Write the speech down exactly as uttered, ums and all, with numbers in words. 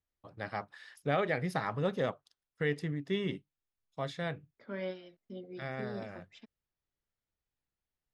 นะครับแล้วอย่างที่สามมันก็เกี่ยวกับ creativity caution อ่ creativity า option